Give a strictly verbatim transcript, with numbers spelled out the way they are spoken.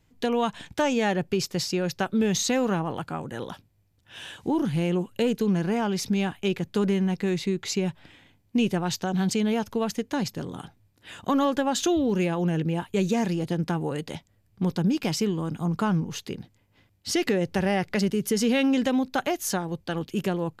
tai jäädä pistesijoista myös seuraavalla kaudella. Urheilu ei tunne realismia eikä todennäköisyyksiä. Niitä vastaanhan siinä jatkuvasti taistellaan. On oltava suuria unelmia ja järjetön tavoite, mutta mikä silloin on kannustin? Sekö, että rääkkäsit itsesi hengiltä, mutta et saavuttanut ikäluokka